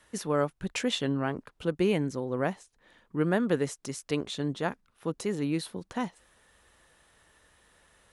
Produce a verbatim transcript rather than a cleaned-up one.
These were of patrician rank, plebeians all the rest. Remember this distinction, Jack, for 'tis a useful test.